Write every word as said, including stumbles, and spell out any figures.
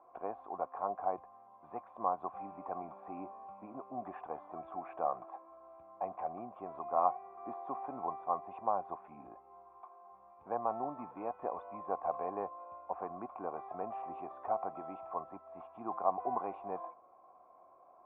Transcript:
Stress oder Krankheit sechsmal so viel Vitamin C wie in ungestresstem Zustand. Ein Kaninchen sogar bis zu fünfundzwanzig Mal so viel. Wenn man nun die Werte aus dieser Tabelle auf ein mittleres menschliches Körpergewicht von siebzig Kilogramm umrechnet,